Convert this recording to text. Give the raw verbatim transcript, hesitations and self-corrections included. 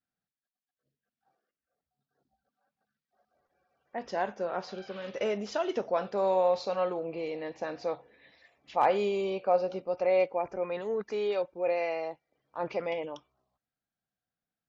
Eh certo, assolutamente. E di solito quanto sono lunghi? Nel senso, fai cose tipo tre quattro minuti oppure anche meno?